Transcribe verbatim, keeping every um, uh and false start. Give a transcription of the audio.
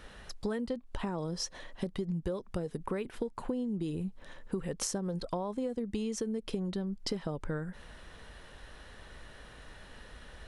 splendid palace had been built by the grateful queen bee, who had summoned all the other bees in the kingdom to help her.